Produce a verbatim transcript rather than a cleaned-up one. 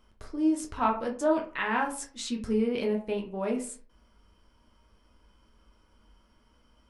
"Please, Papa, don't ask," she pleaded in a faint voice.